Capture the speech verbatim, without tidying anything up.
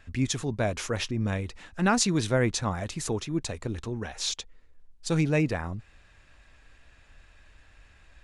a beautiful bed freshly made, and as he was very tired, he thought he would take a little rest. So he lay down